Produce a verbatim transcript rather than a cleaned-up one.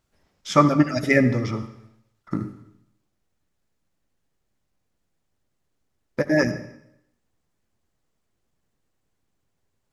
Son de mil novecientos. o- Eh,